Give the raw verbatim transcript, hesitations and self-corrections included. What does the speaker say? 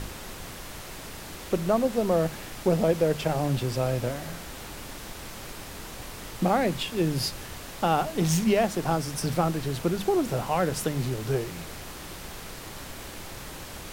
But none of them are without their challenges either. Marriage is, uh, is, yes, it has its advantages, but it's one of the hardest things you'll do.